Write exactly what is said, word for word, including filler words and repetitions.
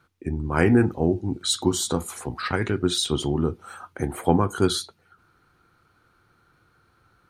In meinen Augen ist Gustav vom Scheitel bis zur Sohle ein frommer Christ.